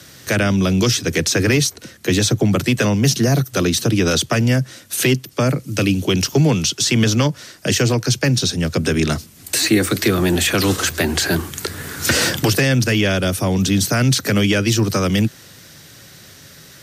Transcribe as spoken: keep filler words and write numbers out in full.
que ara amb l'angoixa d'aquest segrest, que ja s'ha convertit en el més llarg de la història d'Espanya, fet per delinqüents comuns. Si més no, això és el que es pensa, senyor Capdevila. Sí, efectivament, això és el que es pensa. Vostè ens deia ara fa uns instants que no hi ha dissortadament